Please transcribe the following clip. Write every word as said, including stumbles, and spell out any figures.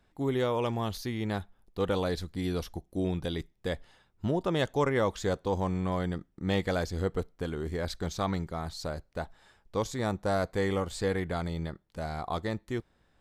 Kuulijaa olemaan siinä. Todella iso kiitos, kun kuuntelitte. Muutamia korjauksia tohon noin meikäläisen höpöttelyihin äsken Samin kanssa, että tosiaan tää Taylor Sheridanin tää agentti,